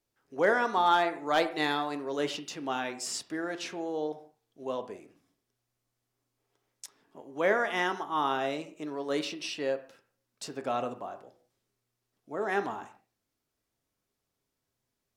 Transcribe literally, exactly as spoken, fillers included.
Where am I right now in relation to my spiritual well-being? Where am I in relationship to the God of the Bible? Where am I?